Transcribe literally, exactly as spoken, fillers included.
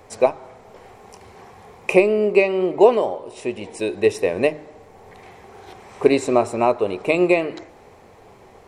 ですか？権限後の手術でしたよね。クリスマスの後に権限